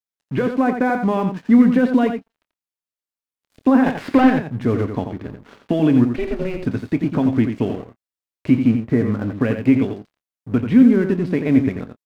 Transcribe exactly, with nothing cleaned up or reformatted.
Just like that, Mom. You were just like... Splat, splat, Jojo copied, falling repeatedly to the sticky concrete floor. Kiki, Tim, and Fred giggled, but Junior didn't say anything.